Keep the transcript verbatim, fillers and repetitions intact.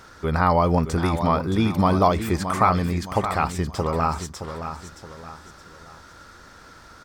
and how I want to lead my lead my life is cramming these podcasts into the last.